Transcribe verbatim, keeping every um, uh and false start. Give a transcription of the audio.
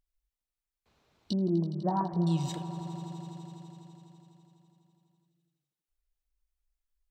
Ils arrivent.